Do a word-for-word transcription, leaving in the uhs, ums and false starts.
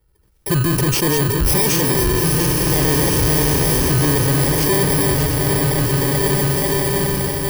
could be considered possible.